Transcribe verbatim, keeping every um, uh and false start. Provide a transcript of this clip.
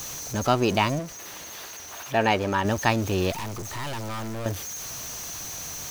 nó có vị đắng. Rau này thì mà nấu canh thì ăn cũng khá là ngon luôn.